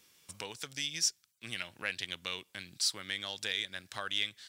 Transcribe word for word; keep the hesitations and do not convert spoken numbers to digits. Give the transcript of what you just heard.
both of these, you know, renting a boat and swimming all day and then partying,